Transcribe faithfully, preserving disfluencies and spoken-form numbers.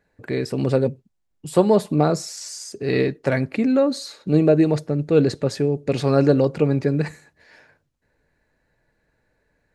que somos, algo- somos más eh, tranquilos, no invadimos tanto el espacio personal del otro, ¿me entiendes?